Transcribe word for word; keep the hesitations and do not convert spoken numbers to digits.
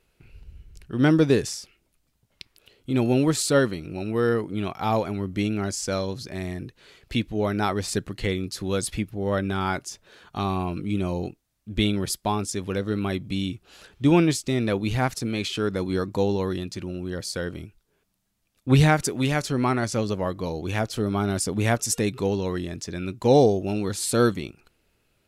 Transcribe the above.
remember this. You know, when we're serving, when we're, you know, out and we're being ourselves and people are not reciprocating to us, people are not, um, you know, being responsive, whatever it might be, do understand that we have to make sure that we are goal oriented when we are serving. We have to we have to remind ourselves of our goal. We have to remind ourselves, we have to stay goal oriented. And the goal when we're serving